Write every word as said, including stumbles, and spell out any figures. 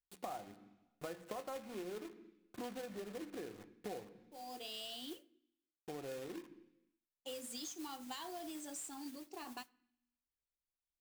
pague. Vai só dar dinheiro para os herdeiros da empresa. Ponto. Porém, Porém, existe uma valorização do trabalho